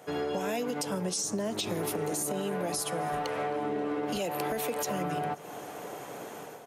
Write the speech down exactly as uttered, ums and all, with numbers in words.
Why would Thomas snatch her from the same restaurant? He had perfect timing.